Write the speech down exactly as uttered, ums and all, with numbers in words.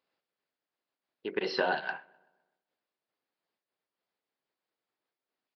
Qué pesada.